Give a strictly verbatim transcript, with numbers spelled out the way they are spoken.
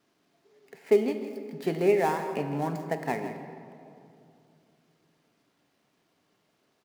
Fill it gelera and monta curry.